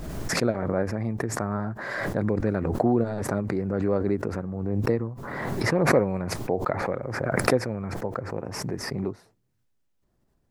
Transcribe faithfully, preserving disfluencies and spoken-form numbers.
Es que la verdad esa gente estaba al borde de la locura, estaban pidiendo ayuda a gritos al mundo entero y solo fueron unas pocas horas, o sea, ¿qué son unas pocas horas de sin luz?